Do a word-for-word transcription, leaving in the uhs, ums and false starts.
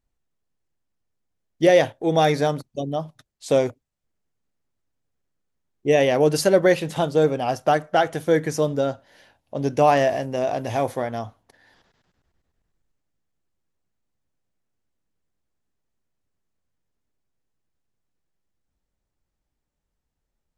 Yeah, yeah. All my exams are done now. So yeah, yeah. Well, the celebration time's over now. It's back back to focus on the on the diet and the and the health right now.